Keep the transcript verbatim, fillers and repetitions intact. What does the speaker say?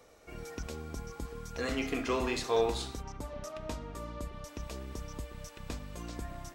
And then you can drill these holes.